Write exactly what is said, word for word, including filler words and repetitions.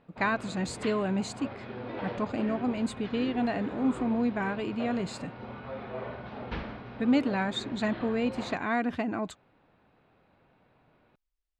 Advocaten zijn stil en mystiek, maar toch enorm inspirerende en onvermoeibare idealisten. Bemiddelaars zijn poëtische, aardige en altruïstische